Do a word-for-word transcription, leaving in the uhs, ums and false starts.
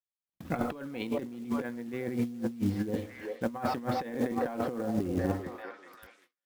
Attualmente milita nell'Eredivisie, la massima serie del calcio olandese.